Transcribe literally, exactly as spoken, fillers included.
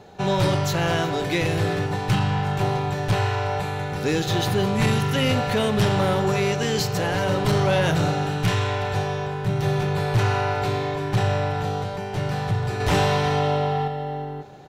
More time again. There's just a new thing coming my way this time around.